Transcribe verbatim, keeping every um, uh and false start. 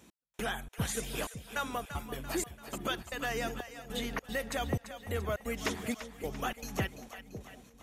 plan pasiyo nama bebas batera yang jileta never ready for money.